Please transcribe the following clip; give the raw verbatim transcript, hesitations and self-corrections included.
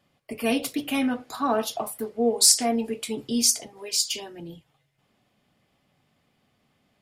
The gate became a part of the wall standing between East and West Germany.